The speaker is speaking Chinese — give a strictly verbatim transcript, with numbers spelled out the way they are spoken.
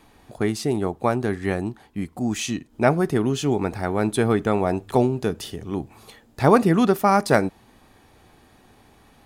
回线有关的人与故事。南回铁路是我们台湾最后一段完工的铁路。台湾铁路的发展